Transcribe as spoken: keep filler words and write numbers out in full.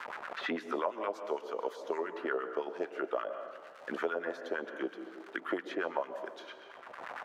She is the long-lost daughter of storied hero Bill Heterodyne, and villainess turned good, Lucretia Mongfitch.